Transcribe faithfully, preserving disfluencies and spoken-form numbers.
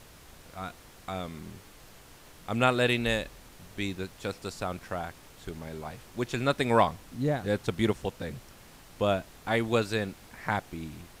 I, um, I'm not letting it be the just the soundtrack to my life, which is nothing wrong. Yeah. It's a beautiful thing. But I wasn't happy